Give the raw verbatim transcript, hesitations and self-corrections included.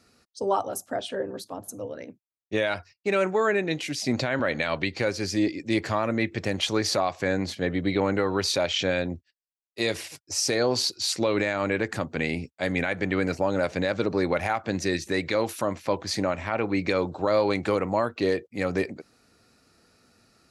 It's a lot less pressure and responsibility. Yeah. You know, and we're in an interesting time right now because as the, the economy potentially softens, maybe we go into a recession. If sales slow down at a company, I mean, I've been doing this long enough, inevitably what happens is they go from focusing on how do we go grow and go to market, you know, they,